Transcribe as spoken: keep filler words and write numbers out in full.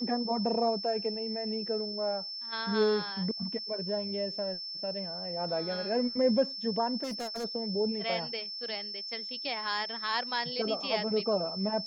खान बहुत डर रहा होता है कि नहीं मैं नहीं करूंगा, हाँ ये हाँ डूब के मर जाएंगे, ऐसा सारे। हाँ याद आ गया मेरे, यार हाँ। मैं बस जुबान पे ही था, बस मैं बोल नहीं पाया। रहन दे, तू रहन दे, चल ठीक है, हार हार मान चलो लेनी चाहिए अब आदमी रुको, को। मैं